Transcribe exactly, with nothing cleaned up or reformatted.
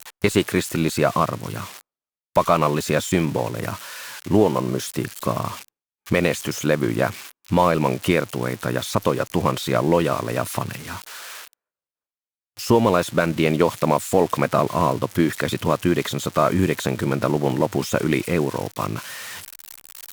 esikristillisiä arvoja, pakanallisia symboleja, luonnonmystiikkaa, menestyslevyjä, maailman kiertueita ja satoja tuhansia lojaaleja faneja. Suomalaisbändien johtama folk metal-aalto pyyhkäisi tuhatyhdeksänsataayhdeksänkymmentäluvun lopussa yli Euroopan,